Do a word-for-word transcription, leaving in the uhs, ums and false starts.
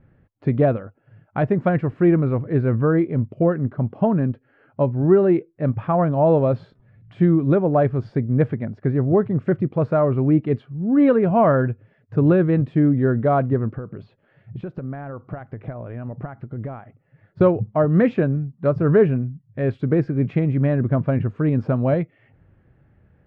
together. I think financial freedom is a, is a very important component of really empowering all of us to live a life of significance. Because if you're working fifty plus hours a week, it's really hard to live into your God-given purpose. It's just a matter of practicality. I'm a practical guy. So our mission, that's our vision, is to basically change humanity to become financially free in some way.